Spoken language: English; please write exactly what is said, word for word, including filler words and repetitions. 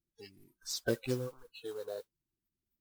The speculum huminet